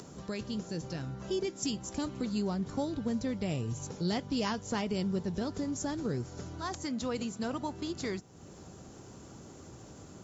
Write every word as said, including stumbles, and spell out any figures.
braking system. Heated seats comfort you on cold winter days. Let the outside in with a built-in sunroof. Plus, enjoy these notable features: